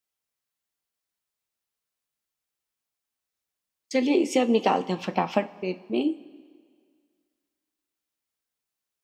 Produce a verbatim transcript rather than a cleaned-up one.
चलिए इसे अब निकालते हैं फटाफट प्लेट में।